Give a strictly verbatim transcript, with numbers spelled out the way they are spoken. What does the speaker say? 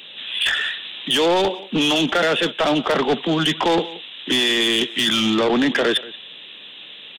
Yo nunca he aceptado un cargo público eh, y la única vez